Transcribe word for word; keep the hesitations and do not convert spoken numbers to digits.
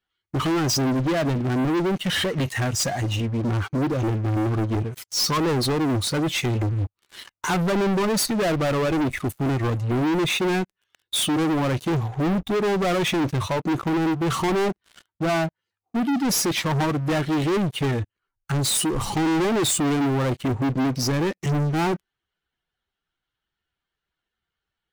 میخوام از زندگی علالبنا بگم که خیلی ترس عجیبی محمود علالبنا رو گرفت. سال هزار و نهصد و چهل و نه اولین بار است که در برابر میکروفون رادیو می‌نشیند، سوره مبارکه هود رو براش انتخاب میکنن بخواند و حدود سه چهار دقیقه‌ای که از خواندن سوره مبارکه هود میگذره انقدر